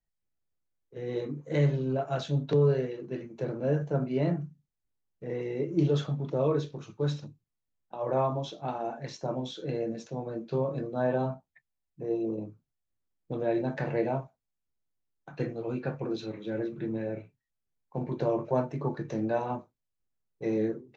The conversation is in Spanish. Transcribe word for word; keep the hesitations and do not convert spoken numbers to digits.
Eh, el asunto de- del Internet también, eh, y los computadores, por supuesto. Ahora vamos a, estamos eh, en este momento en una era eh, donde hay una carrera tecnológica por desarrollar el primer computador cuántico que tenga eh,